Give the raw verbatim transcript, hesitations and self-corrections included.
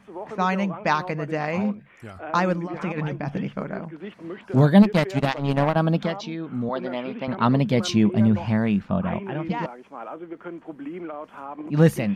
signing back in the day. Yeah. I would love to get a new Bethany photo. We're going to get you that. And you know what I'm going to get you more than anything? I'm going to get you a new Harry photo. I don't think that... Listen,